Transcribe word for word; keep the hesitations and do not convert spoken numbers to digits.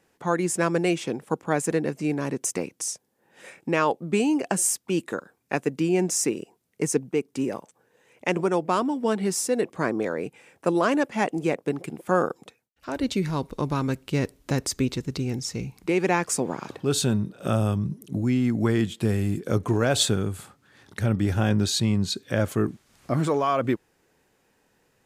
party's nomination for President of the United States. Now, being a speaker at the D N C is a big deal. And when Obama won his Senate primary, the lineup hadn't yet been confirmed. How did you help Obama get that speech at the D N C? David Axelrod. Listen, um, we waged a aggressive kind of behind-the-scenes effort. There's a lot of people.